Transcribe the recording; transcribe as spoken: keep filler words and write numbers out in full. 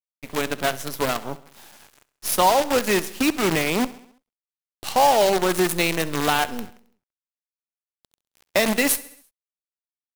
with us as well. Saul was his Hebrew name. Paul was his name in Latin. And this